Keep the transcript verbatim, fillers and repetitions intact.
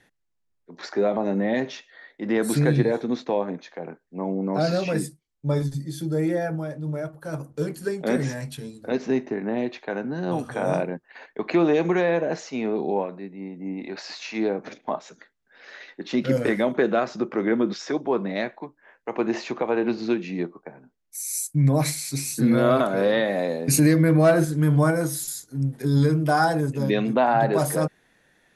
Eu pesquisava na net e daí ia buscar Sim. direto nos torrents, cara. Não, não Ah, não, assisti. mas, mas isso daí é uma- numa época antes da Antes, internet ainda. antes da internet, cara, não, Aham. cara. O que eu lembro era assim, eu, ó, de, de- de- eu assistia. Nossa, eu tinha que pegar Ah. um pedaço do programa do Seu Boneco para poder assistir o Cavaleiros do Zodíaco, cara. Nossa senhora, Não, cara. é Isso daí é memórias, memórias lendárias da- do, do lendárias, cara. passado